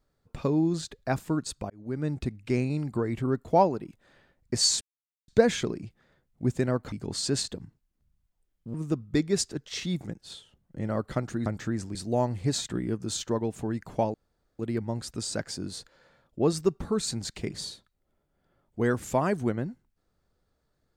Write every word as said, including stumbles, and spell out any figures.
opposed efforts by women to gain greater equality, especially within our legal system. One of the biggest achievements in our country's, country's long history of the struggle for equality amongst the sexes was the Persons case, where five women